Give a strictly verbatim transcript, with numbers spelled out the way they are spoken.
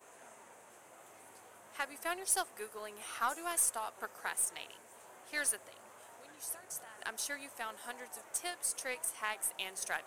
Have you found yourself Googling, how do I stop procrastinating? Here's the thing. When you search that, I'm sure you found hundreds of tips, tricks, hacks, and strategies.